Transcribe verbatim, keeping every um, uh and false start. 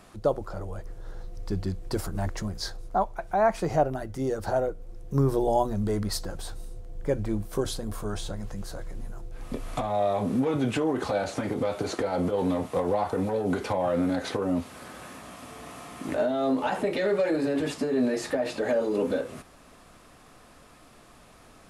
double cutaway to do different neck joints. Now, I actually had an idea of how to move along in baby steps. Got to do first thing first, second thing second, you know. Uh, what did the jewelry class think about this guy building a, a rock and roll guitar in the next room? Um, I think everybody was interested and they scratched their head a little bit.